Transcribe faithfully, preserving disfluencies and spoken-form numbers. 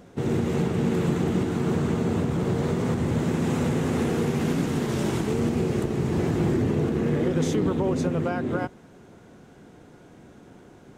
Hear the super boats in the background.